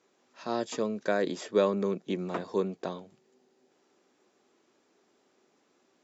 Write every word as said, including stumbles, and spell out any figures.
Har Cheong Gai is well known in my hometown